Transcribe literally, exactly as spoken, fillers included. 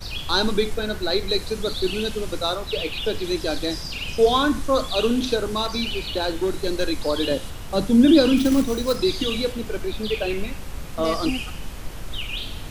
I am a big fan of live lecture, but फिर भी मैं तुम्हें बता रहा हूँ कि एक्स्ट्रा चीज़ें क्या क्या हैं। क्वांट फॉर अरुण शर्मा भी इस डैशबोर्ड के अंदर रिकॉर्डेड है। और तुमने भी अरुण शर्मा थोड़ी बहुत देखी होगी अपनी प्रिपरेशन के टाइम में।